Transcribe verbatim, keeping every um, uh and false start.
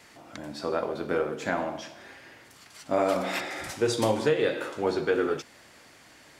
And so that was a bit of a challenge. Uh, this mosaic was a bit of a